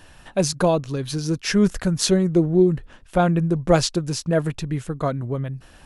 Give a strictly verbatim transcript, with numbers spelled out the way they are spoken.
as God lives, is the truth concerning the wound found in the breast of this never-to-be-forgotten woman.